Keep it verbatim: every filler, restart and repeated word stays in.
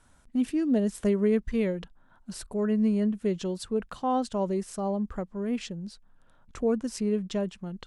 In a few minutes they reappeared, escorting the individuals who had caused all these solemn preparations toward the seat of judgment.